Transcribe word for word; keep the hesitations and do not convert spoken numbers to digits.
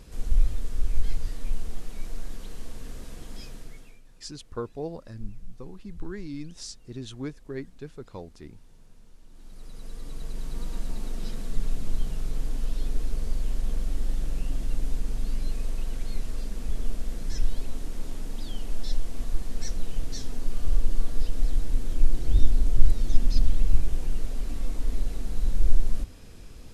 This is purple, and though he breathes, it is with great difficulty.